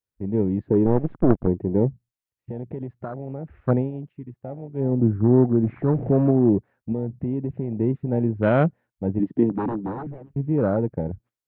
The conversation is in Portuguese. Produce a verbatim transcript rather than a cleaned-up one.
Entendeu? Isso aí não é desculpa, entendeu? Sendo que eles estavam na frente, eles estavam ganhando o jogo, eles tinham como manter, defender e finalizar, mas eles perderam dois jogos de virada, cara.